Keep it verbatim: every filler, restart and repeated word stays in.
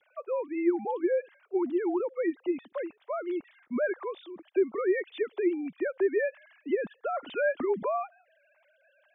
Stanowi umowie Unii Europejskiej z państwami Mercosur. W tym projekcie, w tej inicjatywie jest także próba